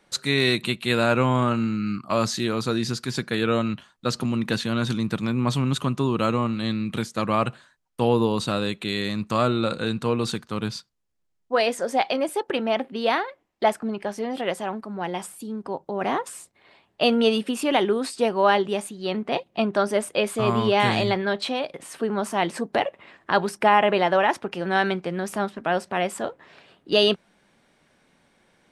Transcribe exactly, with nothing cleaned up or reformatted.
que, que quedaron así, o sea, dices que se cayeron las comunicaciones, el internet, más o menos cuánto duraron en restaurar todo, o sea, de que en toda la- en todos los sectores. Pues, o sea, en ese primer día las comunicaciones regresaron como a las cinco horas. En mi edificio la luz llegó al día siguiente, entonces ese Ah, ok. día en la noche fuimos al súper a buscar veladoras porque nuevamente no estábamos preparados para eso. Y ahí